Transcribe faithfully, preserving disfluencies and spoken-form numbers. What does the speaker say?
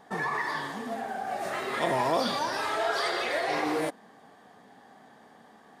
Aw.